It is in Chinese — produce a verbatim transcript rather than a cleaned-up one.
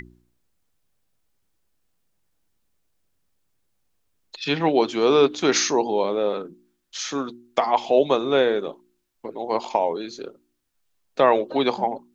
其实我觉得最适合的是打豪门类的，可能会好一些。但是我估计好。